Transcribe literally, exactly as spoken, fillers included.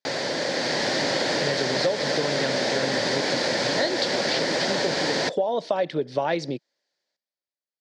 And as a result of going down the journey of looking for mentorship, people who are qualified to advise me